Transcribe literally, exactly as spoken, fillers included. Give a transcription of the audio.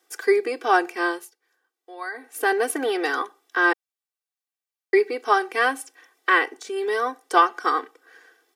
Creepy Podcast, or send us an email at creepypodcast at gmail dot com.